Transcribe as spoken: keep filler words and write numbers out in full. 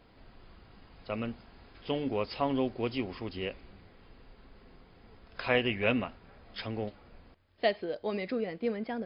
咱们中国沧州国际武术节开得圆满成功。在此，我们也祝愿丁文江的